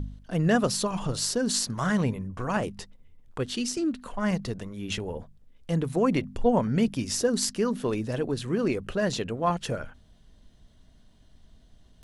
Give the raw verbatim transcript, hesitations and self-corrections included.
I never saw her so smiling and bright, but she seemed quieter than usual, and avoided poor Mickey so skillfully that it was really a pleasure to watch her.